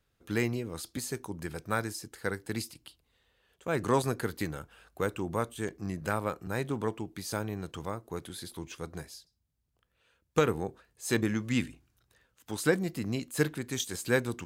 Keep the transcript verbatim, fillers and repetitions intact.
плени в списък от деветнадесет характеристики. Това е грозна картина, която обаче ни дава най-доброто описание на това, което се случва днес. Първо, себелюбиви. В последните дни църквите ще следват